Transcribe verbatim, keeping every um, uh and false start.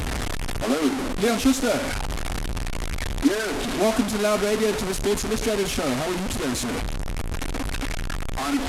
Hello. Leon Schuster. Yes. Welcome to Loud Radio, to the Sports Illustrated show. How are you today, sir? I'm